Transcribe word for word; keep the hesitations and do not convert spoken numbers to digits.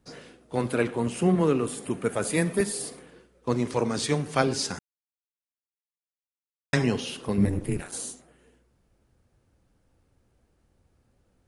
contra el consumo de los estupefacientes con información falsa, años con mentiras.